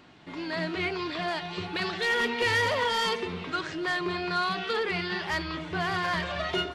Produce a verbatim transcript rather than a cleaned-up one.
منها من غير كاس دخنا من عطر الأنفاس